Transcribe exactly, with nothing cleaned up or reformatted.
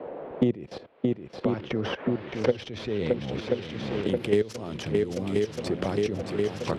Et et, et et, Baccios første serie, en gave fra Antonioni til Baccio fra